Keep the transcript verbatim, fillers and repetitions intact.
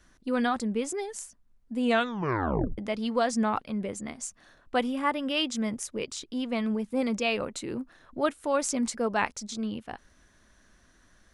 You are not in business? The young man said that he was not in business, but he had engagements which, even within a day or two, would force him to go back to Geneva.